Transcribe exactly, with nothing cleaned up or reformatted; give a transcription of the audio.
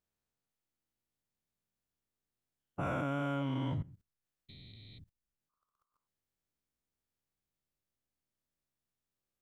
Ähm.